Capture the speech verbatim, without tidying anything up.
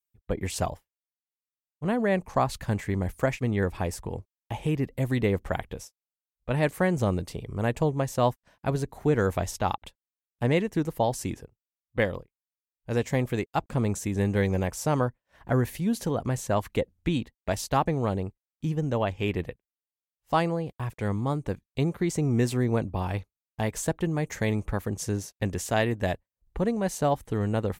but yourself. When I ran cross country my freshman year of high school, I hated every day of practice. But I had friends on the team, and I told myself I was a quitter if I stopped. I made it through the fall season. Barely. As I trained for the upcoming season during the next summer, I refused to let myself get beat by stopping running, even though I hated it. Finally, after a month of increasing misery went by, I accepted my training preferences and decided that putting myself through another